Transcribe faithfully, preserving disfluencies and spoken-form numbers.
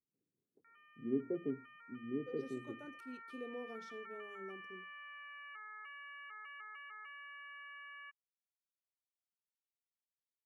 Je l'ai fait aussi, je l'ai Donc je fait suis aussi. contente qu'il qu'il est mort en changeant l'ampoule.